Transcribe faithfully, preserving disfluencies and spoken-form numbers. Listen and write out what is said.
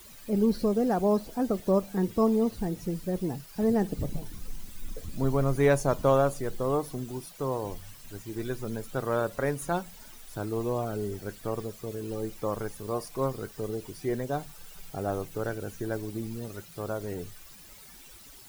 el uso de la voz al doctor Antonio Sánchez Bernal. Adelante, por favor. Muy buenos días a todas y a todos. Un gusto recibirles en esta rueda de prensa. Saludo al rector doctor Eloy Torres Orozco, rector de Cusiénega, a la doctora Graciela Gudiño, rectora de